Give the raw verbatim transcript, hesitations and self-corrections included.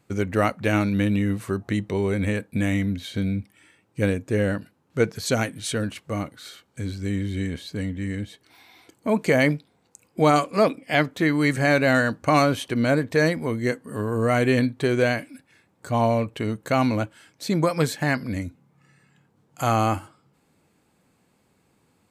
the drop-down menu for people and hit names and get it there. But the site search box is the easiest thing to use. Okay. Well, look, after we've had our pause to meditate, we'll get right into that call to Kamala. See what was happening. Uh,